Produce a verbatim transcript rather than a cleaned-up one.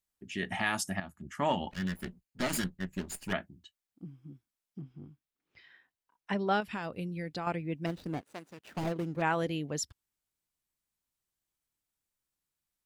It has to have control. And if it doesn't, it feels threatened. Mm-hmm. Mm-hmm. I love how in your daughter you had mentioned that sense of trilinguality was